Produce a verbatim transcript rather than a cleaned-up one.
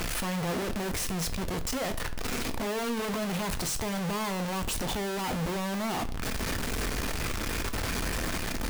find out what makes these people tick, or you're going to have to stand by and watch the whole lot blown up.